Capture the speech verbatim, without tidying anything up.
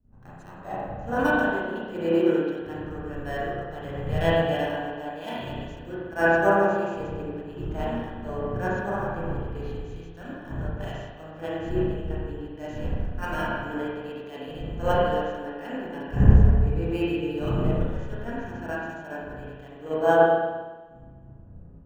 Selama pandemi, P B B meluncurkan program baru kepada negara-negara anggotanya yang disebut Transformasi Sistem Pendidikan atau Transformative Education System atau T E S. Konferensi tingkat tinggi T E S yang pertama mengenai pendidikan ini telah dilaksanakan dengan kehadiran P B B di New York dan menghasilkan sasaran-sasaran pendidikan global